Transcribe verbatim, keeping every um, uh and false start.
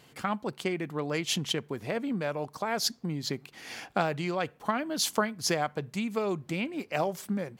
complicated relationship with heavy metal, classic music? Uh, do you like Primus, Frank Zappa, Devo, Danny Elfman,